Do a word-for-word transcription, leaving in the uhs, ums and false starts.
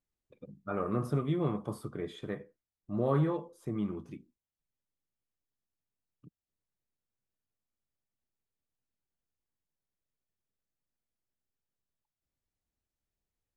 Allora, non sono vivo ma posso crescere. Muoio se mi nutri.